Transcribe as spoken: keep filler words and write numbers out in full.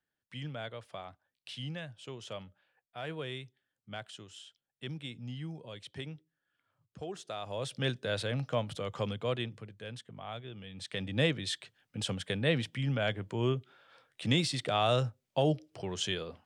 Bilmærker fra Kina, såsom Aiwei, Maxus, M G, Niu og Xpeng. Polestar har også meldt deres ankomst og er kommet godt ind på det danske marked med en skandinavisk, men som skandinavisk bilmærke både kinesisk ejet og produceret.